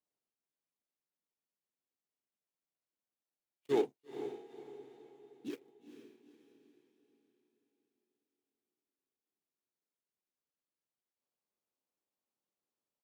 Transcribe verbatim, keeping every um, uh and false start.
Sure. Yeah.